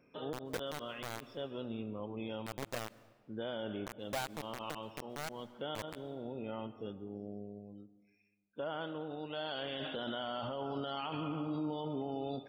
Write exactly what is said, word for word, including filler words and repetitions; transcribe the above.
وعيسى بن مريم ذلك بما عصوا وكانوا يعتدون كانوا لا يتناهون عن منكر